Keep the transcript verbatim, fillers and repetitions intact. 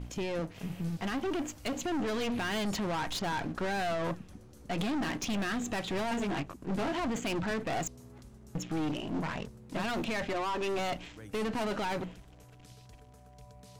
too. Mm-hmm. And I think it's it's been really fun to watch that grow. Again, that team aspect, realizing like we both have the same purpose. It's reading. Right. I don't care if you're logging it through the public library